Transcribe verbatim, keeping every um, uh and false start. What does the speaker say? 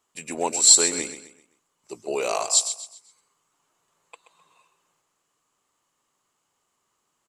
Did you want to see me? The boy asked.